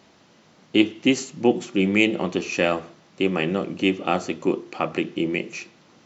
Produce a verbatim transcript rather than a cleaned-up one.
if these books remain on the shelf they might not give us a good public image